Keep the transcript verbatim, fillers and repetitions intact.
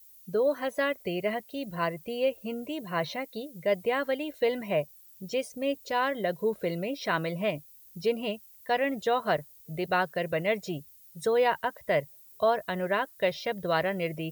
दो हजार तेरह की भारतीय हिंदी भाषा की गद्यावली फिल्म है, जिसमें चार लघु फिल्में शामिल हैं, जिन्हें करण जौहर, दिबाकर बनर्जी, ज़ोया अख्तर और अनुराग कश्यप द्वारा निर्देशित